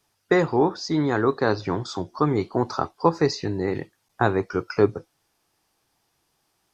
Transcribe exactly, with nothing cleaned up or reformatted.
Perrault signe à l'occasion son premier contrat professionnel avec le club.